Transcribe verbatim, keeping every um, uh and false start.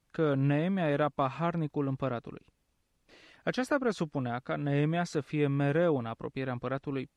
că Neemia era paharnicul împăratului. Aceasta presupunea ca Neemia să fie mereu în apropierea împăratului